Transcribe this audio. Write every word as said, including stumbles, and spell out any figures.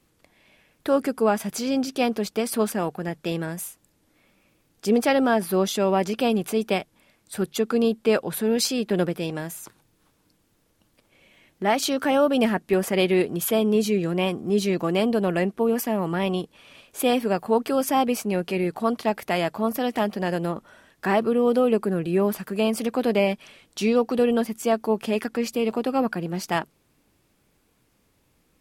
当局は殺人事件として捜査を行っています。ジム・チャルマーズ蔵相は事件について、率直に言って恐ろしいと述べています。来週火曜日に発表されるにせんにじゅうよねんにじゅうごねんどの連邦予算を前に、政府が公共サービスにおけるコントラクターやコンサルタントなどの外部労働力の利用を削減することで、じゅうおくドルの節約を計画していることが分かりました。